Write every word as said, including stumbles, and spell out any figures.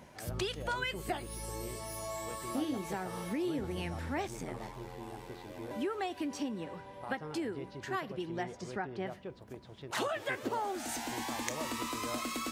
Speak poetry! These are really impressive. You may continue, but do try to be less disruptive. Hold the pose!